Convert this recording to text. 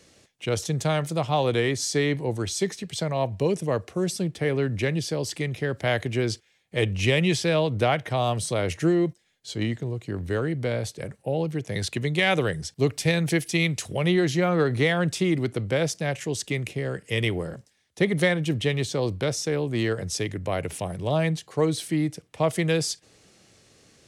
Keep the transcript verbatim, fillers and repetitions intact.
Just in time for the holidays, save over sixty percent off both of our personally tailored Genucel skincare packages at Genucel.com slash Drew, so you can look your very best at all of your Thanksgiving gatherings. Look ten, fifteen, twenty years younger, guaranteed, with the best natural skincare anywhere. Take advantage of Genucel's best sale of the year and say goodbye to fine lines, crow's feet, puffiness,